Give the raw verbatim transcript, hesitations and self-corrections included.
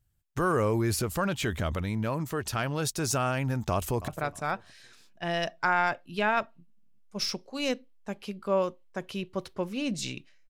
Burrow is a furniture company known for timeless design and thoughtful... Praca, a ja poszukuję takiego, takiej podpowiedzi,